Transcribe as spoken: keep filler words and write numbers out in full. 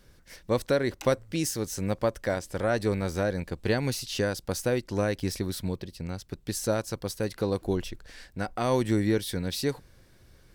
Во-вторых, подписываться на подкаст «Радио Назаренко» прямо сейчас, поставить лайк, если вы смотрите нас, подписаться, поставить колокольчик на аудиоверсию, на всех